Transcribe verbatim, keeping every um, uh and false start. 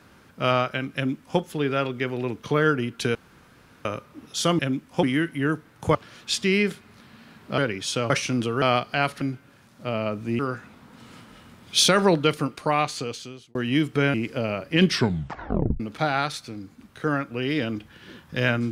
uh, and and hopefully that'll give a little clarity to uh, some. And hopefully your your question, Steve, uh, ready. So questions are uh, after uh, the several different processes where you've been uh, interim in the past and currently, and and.